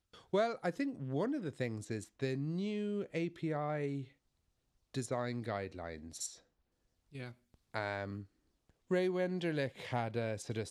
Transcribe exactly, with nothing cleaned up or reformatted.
Well, I think one of the things is the new A P I design guidelines. Yeah. Um, Ray Wenderlich had a sort of